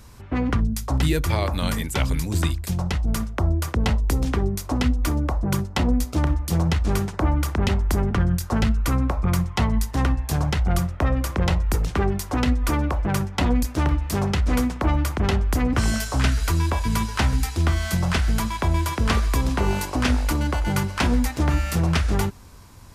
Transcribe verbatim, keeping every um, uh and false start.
Ihr Partner in Sachen Musik.